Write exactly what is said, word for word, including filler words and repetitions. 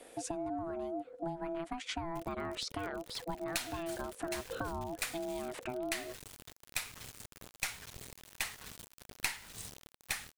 In the morning, we were never sure that our scalps would not dangle from a pole in the afternoon.